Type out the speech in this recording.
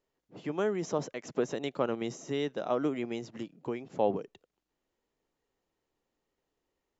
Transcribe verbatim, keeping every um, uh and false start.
human resource experts and economists say the outlook remains bleak going forward